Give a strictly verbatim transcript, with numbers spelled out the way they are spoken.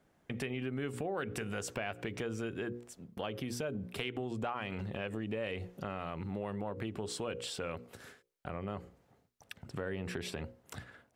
continue to move forward to this path, because it, it's like you said, cable's dying every day. Um, more and more people switch. So I don't know. It's very interesting.